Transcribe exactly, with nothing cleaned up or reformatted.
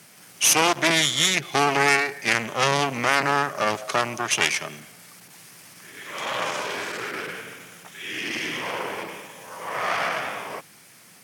So be ye holy in all manner of conversation.